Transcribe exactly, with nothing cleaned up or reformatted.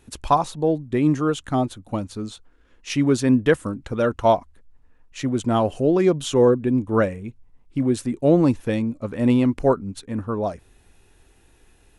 its possible dangerous consequences, she was indifferent to their talk. She was now wholly absorbed in Gray. He was the only thing of any importance in her life.